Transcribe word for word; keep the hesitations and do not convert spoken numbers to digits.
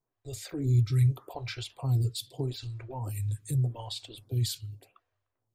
The three drink Pontius Pilate's poisoned wine in the master's basement.